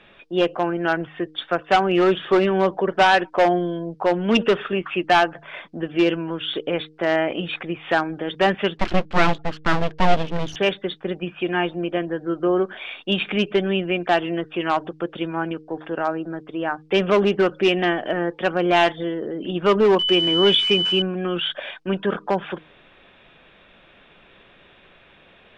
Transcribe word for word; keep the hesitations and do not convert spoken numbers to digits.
e é com enorme satisfação, e hoje foi um acordar com, com muita felicidade de vermos esta inscrição das danças de rituais das palmeiras nas festas tradicionais de Miranda do Douro, inscrita no Inventário Nacional do Património Cultural e Material. Tem valido a pena uh, trabalhar, uh, e valeu a pena, hoje sentimos-nos muito reconfortados